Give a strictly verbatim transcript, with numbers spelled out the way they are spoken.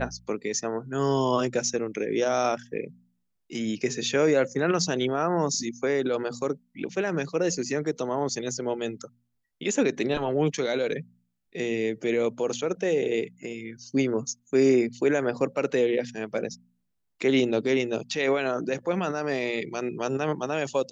porque decíamos, no, hay que hacer un reviaje y qué sé yo, y al final nos animamos y fue lo mejor, fue la mejor decisión que tomamos en ese momento. Y eso que teníamos mucho calor, ¿eh? Eh, pero por suerte eh, fuimos, fue, fue la mejor parte del viaje, me parece. Qué lindo, qué lindo. Che, bueno, después mandame, man- mandame, mandame fotos.